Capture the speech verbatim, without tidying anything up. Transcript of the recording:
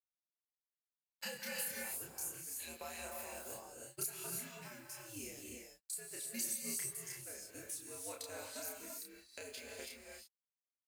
Her by her father was a hundred pounds a year, so that Missus Wilkins's clothes were what her husband, urging her